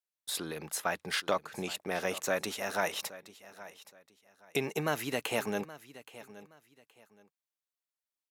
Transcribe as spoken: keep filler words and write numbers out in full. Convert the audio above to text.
im zweiten Stock nicht mehr rechtzeitig erreicht. In immer wiederkehrenden